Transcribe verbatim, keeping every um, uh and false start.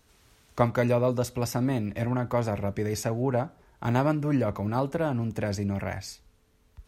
Com que allò del desplaçament era una cosa ràpida i segura, anaven d'un lloc a un altre en un tres i no res.